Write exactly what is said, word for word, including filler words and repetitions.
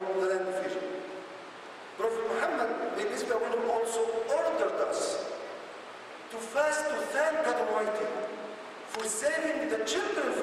muhtelendir. Prophet Muhammad, may peace be upon him, also ordered us to fast to thank God Almighty for saving the children